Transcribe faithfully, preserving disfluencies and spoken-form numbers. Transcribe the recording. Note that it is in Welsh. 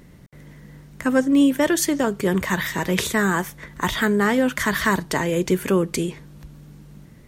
Cafodd nifer o swyddogion carchar eu lladd a rhannau o'r carchardai eu difrodi.